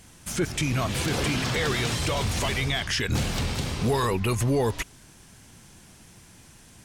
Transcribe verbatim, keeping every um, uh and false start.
fifteen on fifteen aerial dogfighting action. World of Warplanes.